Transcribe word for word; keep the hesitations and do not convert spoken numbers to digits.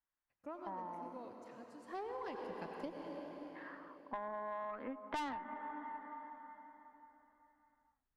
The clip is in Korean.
그러면은 그거 자주 사용할 것 같아? 어, 일단